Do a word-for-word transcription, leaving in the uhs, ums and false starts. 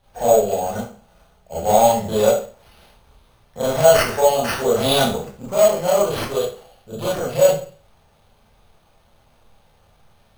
pole on it, a long bit, and it has the phone split handle. You probably noticed that the different head